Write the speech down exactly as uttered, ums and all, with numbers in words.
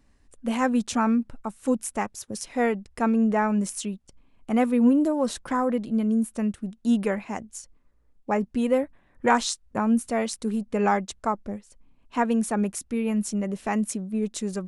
The heavy tramp of footsteps was heard coming down the street, and every window was crowded in an instant with eager heads, while Peter rushed downstairs to hit the large coppers, having some experience in the defensive virtues of